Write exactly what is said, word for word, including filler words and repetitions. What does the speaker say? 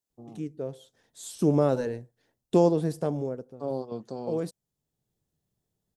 chiquitos, su madre, todos están muertos. Todo, O todo. es